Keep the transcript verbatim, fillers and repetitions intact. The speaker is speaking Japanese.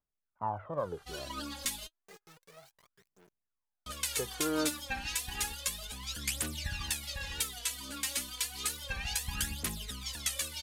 ああ、そうなんですね。フェス、